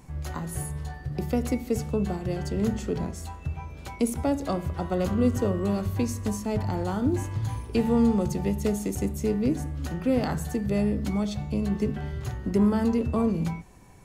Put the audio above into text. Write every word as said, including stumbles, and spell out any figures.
as effective physical barrier to intruders. In spite of availability of royal fixed inside alarms, even motivated C C T Vs, Grey are still very much in de- demanding owning.